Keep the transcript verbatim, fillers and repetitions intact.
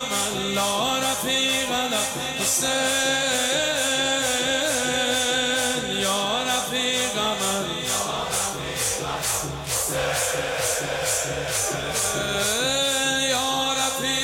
من لا رفیق الحسین یا رفیق من یا رفیق